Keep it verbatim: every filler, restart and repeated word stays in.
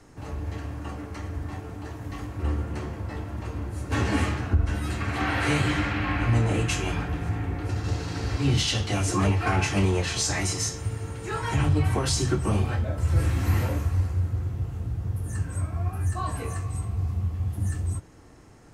I'm in the atrium. We need to shut down some underground training exercises. And I'll look for a secret room.